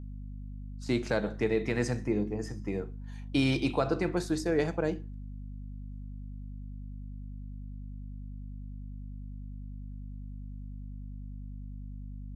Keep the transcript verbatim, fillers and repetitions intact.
Sí, claro, tiene, tiene sentido, tiene sentido. ¿Y, y cuánto tiempo estuviste de viaje por ahí?